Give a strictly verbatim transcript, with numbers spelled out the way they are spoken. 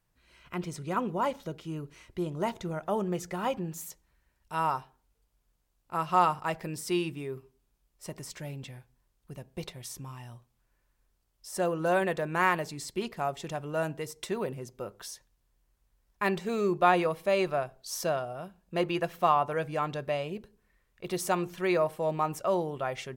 And his young wife, look you, being left to her own misguidance. Ah, aha, I conceive you, said the stranger, with a bitter smile. So learned a man as you speak of should have learned this too in his books. And who, by your favour, sir, may be the father of yonder babe? It is some three or four months old, I should